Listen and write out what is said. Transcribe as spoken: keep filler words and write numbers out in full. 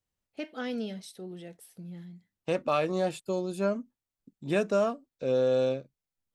Hep aynı yaşta olacaksın yani. Hep aynı yaşta olacağım ya da